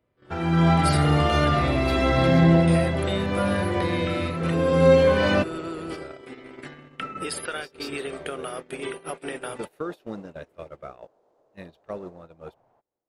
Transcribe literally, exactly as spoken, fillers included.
इस तरह की रिंगटोन आप भी अपने नाम. The first one that I thought about, and it's probably one of the most